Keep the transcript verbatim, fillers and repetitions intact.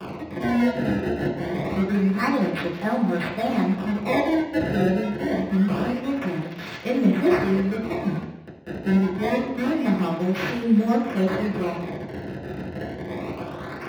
Pilots of Elmer Span have always preferred significant in the history of the pen, and the Great British Hubble seemed more closely brought.